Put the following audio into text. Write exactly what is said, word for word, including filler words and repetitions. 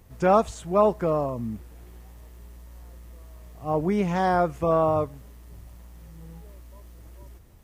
Duff's welcome. Uh, we have uh,